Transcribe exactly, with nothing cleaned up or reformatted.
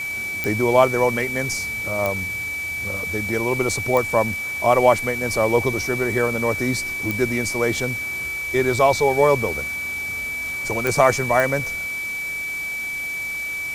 They do a lot of their own maintenance. Um, uh, they get a little bit of support from Auto Wash Maintenance, our local distributor here in the Northeast, who did the installation. It is also a Royal building. So in this harsh environment,